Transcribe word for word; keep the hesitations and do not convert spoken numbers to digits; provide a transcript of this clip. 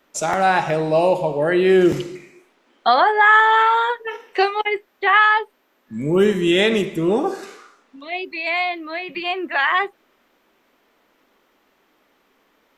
Sara, hello, how are you? Hola, ¿cómo estás? Muy bien, ¿y tú? Muy bien, muy bien, gracias.